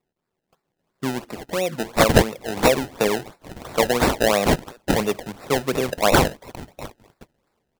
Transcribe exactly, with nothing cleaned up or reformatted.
He was described as having a ruddy face, southern slant, and a conservative outlook.